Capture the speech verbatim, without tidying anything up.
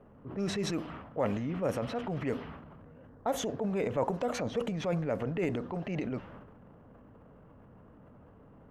đầu tư xây dựng, quản lý và giám sát công việc. Áp dụng công nghệ vào công tác sản xuất kinh doanh là vấn đề được công ty điện lực